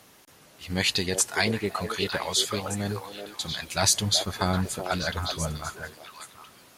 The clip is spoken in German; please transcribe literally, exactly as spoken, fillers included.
Ich möchte jetzt einige konkrete Ausführungen zum Entlastungsverfahren für alle Agenturen machen.